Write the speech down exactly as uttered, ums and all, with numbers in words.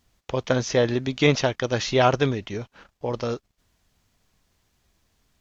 Potansiyelli bir genç arkadaş yardım ediyor. Orada